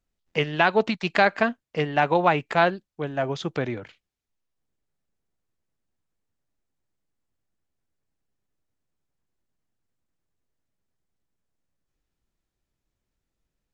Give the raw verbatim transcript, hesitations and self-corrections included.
¿El lago Titicaca, el lago Baikal o el lago Superior?